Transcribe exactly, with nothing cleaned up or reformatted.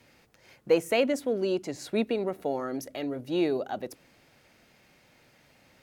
They say this will lead to sweeping reforms and review of its